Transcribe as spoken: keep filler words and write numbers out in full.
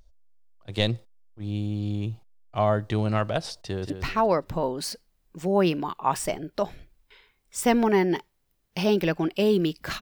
again, we are doing our best to... to... Power pose, voima-asento. Semmoinen henkilö kuin Amy